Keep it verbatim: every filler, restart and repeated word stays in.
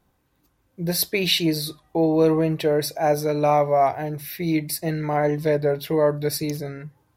The species overwinters as a larva and feeds in mild weather throughout the season.